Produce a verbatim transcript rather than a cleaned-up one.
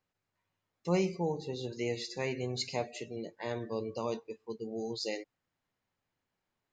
Three-quarters of the Australians captured in Ambon died before the war's end.